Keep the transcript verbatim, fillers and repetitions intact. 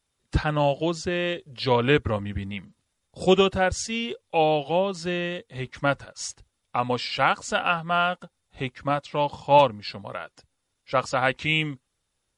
تناقض جالب را می‌بینیم. خداترسی آغاز حکمت است، اما شخص احمق حکمت را خوار می‌شمارد. شخص حکیم